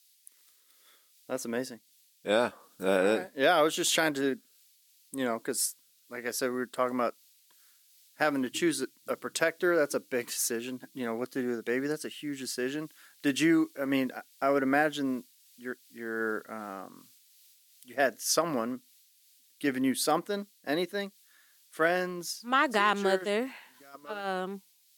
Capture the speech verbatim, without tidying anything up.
That's amazing. Yeah. Uh, right. Yeah, I was just trying to, you know, because like I said, we were talking about having to choose a protector. That's a big decision. You know, what to do with the baby. That's a huge decision. Did you, I mean, I would imagine your, your, um, you had someone giving you something, anything, friends. My godmother, godmother. Um,